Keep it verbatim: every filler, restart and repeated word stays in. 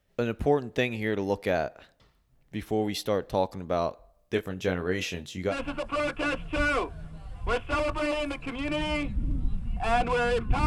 an important thing here to look at before we start talking about different generations. You got. This is a protest too. We're celebrating the community and we're empowering.